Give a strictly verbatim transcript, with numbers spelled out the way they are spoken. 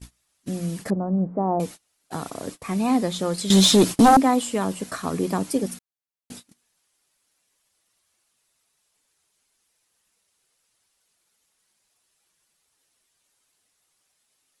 嗯，可能你在呃谈恋爱的时候，其实是应该需要去考虑到这个。